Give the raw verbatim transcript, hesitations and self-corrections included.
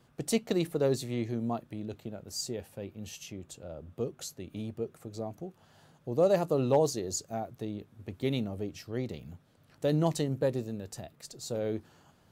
particularly for those of you who might be looking at the C F A Institute uh, books, the e-book for example. Although they have the lozes at the beginning of each reading, they're not embedded in the text. So